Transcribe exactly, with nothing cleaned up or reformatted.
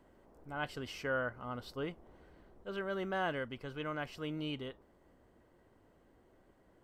Not actually sure, honestly. Doesn't really matter because we don't actually need it.